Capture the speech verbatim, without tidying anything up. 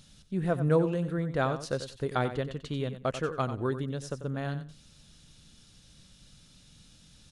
You have no lingering doubts as to the identity and utter unworthiness of the man?